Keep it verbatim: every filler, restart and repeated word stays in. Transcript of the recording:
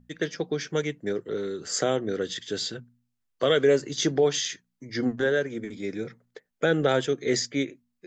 Fikir çok hoşuma gitmiyor, e, sarmıyor açıkçası. Bana biraz içi boş cümleler gibi geliyor. Ben daha çok eski